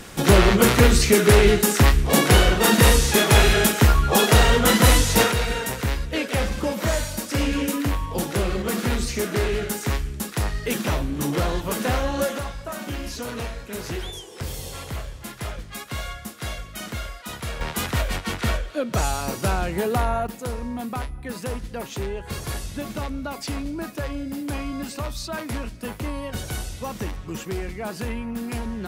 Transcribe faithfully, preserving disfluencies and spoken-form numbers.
Olur mu kız gebet? Olur mu kız gebet? Olur mu kız gebet? Ik heb confetti. Over mijn kusgebit. Ik kan nu wel vertellen dat dat niet zo lekker zit. Een paar dagen later, mijn bakken deed nog zeer. De tandarts ging meteen mijn stofzuiger tekeer. Want ik moest weer gaan zingen